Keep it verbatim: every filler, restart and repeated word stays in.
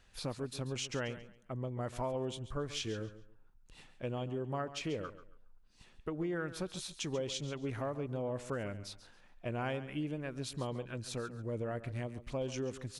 suffered some restraint among my followers in Perthshire and on your march here. But we are in such a situation that we hardly know our friends, and I am even at this moment uncertain whether I can have the pleasure of